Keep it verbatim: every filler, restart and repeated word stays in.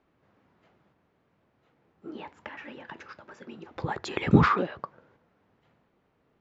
Нет, скажи, я хочу, чтобы за меня платили, мужик.